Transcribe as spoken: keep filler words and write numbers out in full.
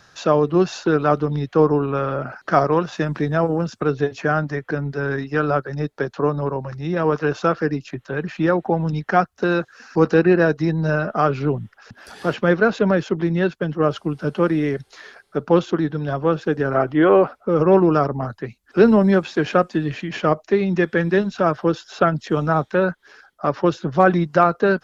s-au dus la domnitorul Carol, se împlineau unsprezece ani de când el a venit pe tronul României, au adresat felicitări și i-au comunicat hotărârea din ajun. Aș mai vrea să mai subliniez pentru ascultătorii postului dumneavoastră de radio rolul armatei. În o mie opt sute șaptezeci și șapte, independența a fost sancționată, a fost validată